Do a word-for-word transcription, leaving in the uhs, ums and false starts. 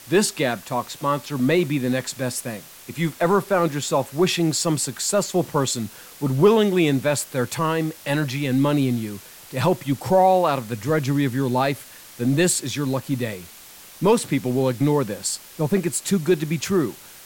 This Gab Talk sponsor may be the next best thing. If you've ever found yourself wishing some successful person would willingly invest their time, energy, and money in you to help you crawl out of the drudgery of your life, then this is your lucky day. Most people will ignore this. They'll think it's too good to be true.